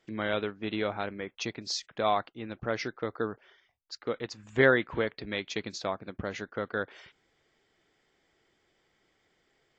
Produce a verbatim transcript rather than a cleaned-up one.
in my other video how to make chicken stock in the pressure cooker. It's, go it's very quick to make chicken stock in the pressure cooker.